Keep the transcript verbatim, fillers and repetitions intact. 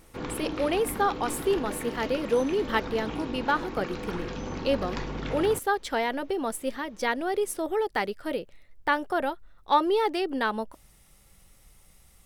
ସେ ଉଣେଇଶଶହ ଅଶୀ ମସିହାରେ ରୋମୀ ଭାଟିଆଙ୍କୁ ବିବାହ କରିଥିଲେ ଏବଂ ଉଣେଇଶଶହ ଛୟାନବେ ମସିହା ଜାନୁଆରୀ ଷୋହଳ ତାରିଖରେ ତାଙ୍କର ଅମିୟାଦେବ ନାମକ